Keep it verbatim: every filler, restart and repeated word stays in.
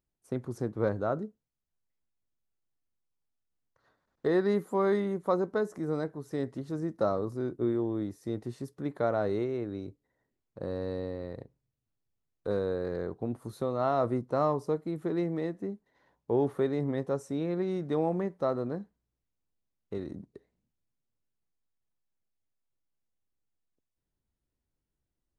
cem por cento verdade. Ele foi fazer pesquisa, né, com cientistas e tal. Os, os cientistas explicaram a ele eh, eh, como funcionava e tal. Só que infelizmente, ou felizmente assim, ele deu uma aumentada, né? Ele,